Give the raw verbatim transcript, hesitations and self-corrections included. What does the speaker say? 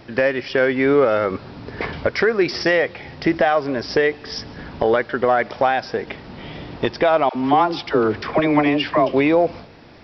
Today to show you um, a truly sick two thousand six Electroglide Classic. It's got a monster twenty-one inch front wheel.